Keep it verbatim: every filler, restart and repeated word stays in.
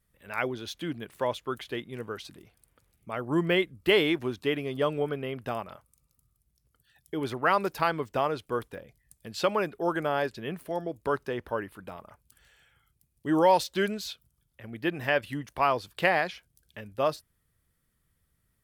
and I was a student at Frostburg State University. My roommate, Dave, was dating a young woman named Donna. It was around the time of Donna's birthday, and someone had organized an informal birthday party for Donna. We were all students, and we didn't have huge piles of cash, and thus